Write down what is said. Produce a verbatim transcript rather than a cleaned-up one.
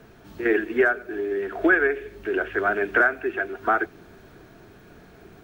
El día eh, jueves de la semana entrante, ya en los marcos